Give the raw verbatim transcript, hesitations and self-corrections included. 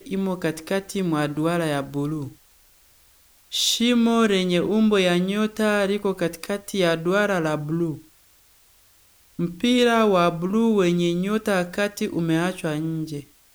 imo katikati mwa duara ya buluu. Shimo lenye umbo ya nyota liko katikati ya duara la buluu. Mpira wa buluu wenye nyota kati umeachwa nje.